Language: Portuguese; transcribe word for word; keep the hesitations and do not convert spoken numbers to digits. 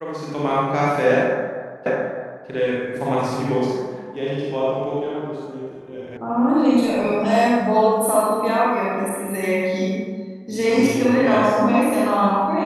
para você tomar um café, que é em formato de rosca, e a gente bota um pouquinho de rosca dentro. Ah, gente, eu, né, bolo de salto piauí, eu pesquisei aqui. Gente, que legal, não conhecia, não, não